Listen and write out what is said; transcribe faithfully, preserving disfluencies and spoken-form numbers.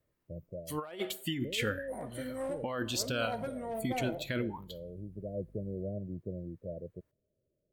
But, uh, bright future, or just a future that you kind of want. He's the guy that's going to be around. He's going to be caught up.